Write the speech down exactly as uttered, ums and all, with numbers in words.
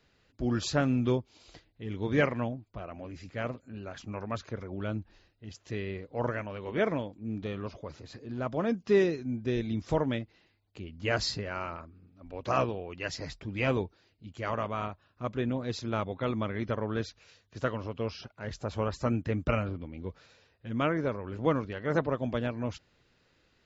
impulsando el Gobierno para modificar las normas que regulan este órgano de gobierno de los jueces. La ponente del informe, que ya se ha votado o ya se ha estudiado y que ahora va a pleno, es la vocal Margarita Robles, que está con nosotros a estas horas tan tempranas del domingo. Eh, Margarita Robles, buenos días, gracias por acompañarnos.